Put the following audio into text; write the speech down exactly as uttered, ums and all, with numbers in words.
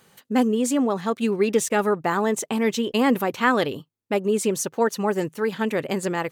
Magnesium will help you rediscover balance, energy, and vitality. Magnesium supports more than three hundred enzymatic